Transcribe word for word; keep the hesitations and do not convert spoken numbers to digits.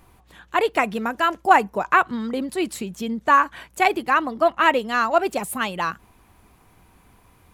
啊，你家己嘛敢怪怪，啊，毋啉水喙真焦，才一直甲我问讲阿玲啊，我要食啥啦？